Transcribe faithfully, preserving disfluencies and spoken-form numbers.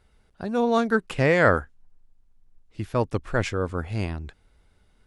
I no longer care." He felt the pressure of her hand.